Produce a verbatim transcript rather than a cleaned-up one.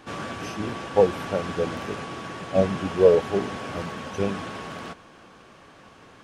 She, Paul Fan Benefit, Andy Warhol, and Jane